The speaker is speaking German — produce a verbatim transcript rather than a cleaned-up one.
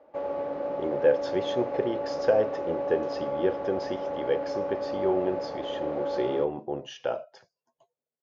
In der Zwischenkriegszeit intensivierten sich die Wechselbeziehungen zwischen Museum und Stadt.